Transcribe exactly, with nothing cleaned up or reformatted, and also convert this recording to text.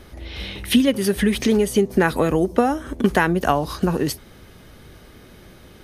Viele dieser Flüchtlinge sind nach Europa und damit auch nach Österreich.